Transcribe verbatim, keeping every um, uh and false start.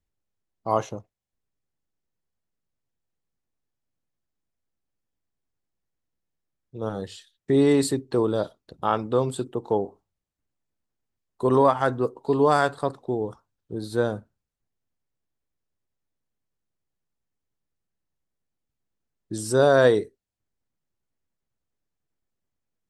عشرة. ماشي، في ست ولاد عندهم ست قوة. كل واحد كل واحد خد قوة. ازاي؟ ازاي؟